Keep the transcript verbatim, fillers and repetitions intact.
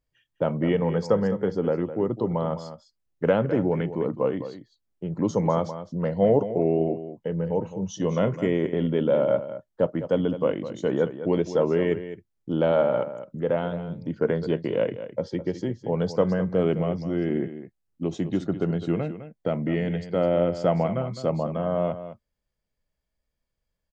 También, honestamente, es el aeropuerto más grande y bonito del país. Incluso más mejor o mejor funcional que el de la capital del país. O sea, ya puedes saber la gran diferencia que hay. Así que sí, honestamente, además de los sitios que te mencioné, también está Samaná. Samaná